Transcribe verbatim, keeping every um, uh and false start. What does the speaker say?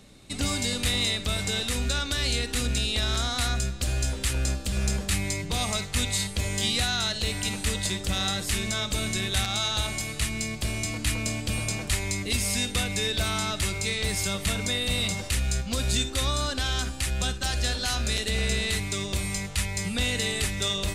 धुन में बदलूंगा मैं ये दुनिया, बहुत कुछ किया लेकिन कुछ खास ना बदला, इस बदलाव के सफर में मुझको ना पता चला मेरे तो मेरे तो